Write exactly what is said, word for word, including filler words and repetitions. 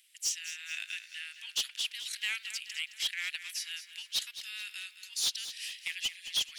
met uh, een uh, boodschappenspel gedaan dat iedereen moest raden wat uh, boodschappen uh, kosten. Er is nu een soort